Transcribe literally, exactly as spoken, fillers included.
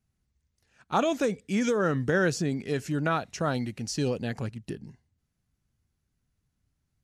I don't think either are embarrassing if you're not trying to conceal it and act like you didn't.